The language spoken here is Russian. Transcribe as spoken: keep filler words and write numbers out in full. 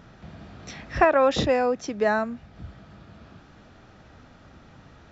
хорошие а у тебя